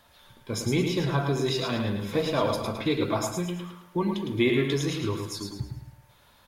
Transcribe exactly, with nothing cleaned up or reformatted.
Das Mädchen hatte sich einen Fächer aus Papier gebastelt und wedelte sich Luft zu.